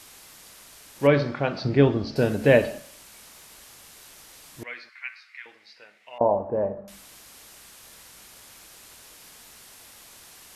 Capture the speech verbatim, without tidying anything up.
Rosencrantz and Guildenstern are dead. Rosencrantz and Guildenstern are dead.